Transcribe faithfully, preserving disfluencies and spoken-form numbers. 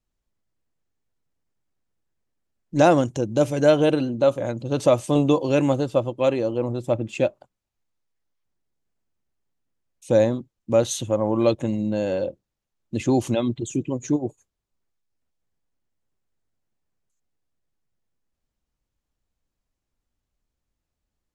لا، ما انت الدفع ده غير الدفع، يعني انت تدفع في فندق غير ما تدفع في قرية غير ما تدفع في الشقة. فاهم؟ بس فانا بقول لك ان نشوف نعمل تصويت ونشوف.